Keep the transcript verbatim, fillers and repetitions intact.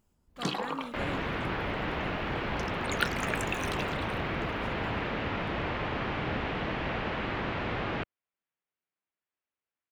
ก่อนหน้านี้ก็